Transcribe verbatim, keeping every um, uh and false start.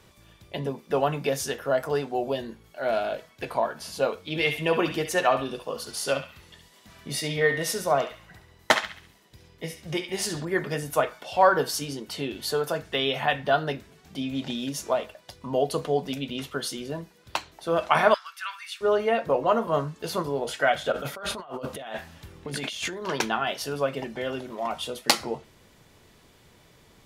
and the the one who guesses it correctly will win uh, the cards. So even if nobody gets it, I'll do the closest. So you see here, this is like, it's, this is weird because it's like part of season two. So it's like they had done the D V Ds, like multiple D V Ds per season. So I haven't looked at all these really yet, but one of them, this one's a little scratched up. The first one I looked at was extremely nice. It was like it had barely been watched, so it was pretty cool.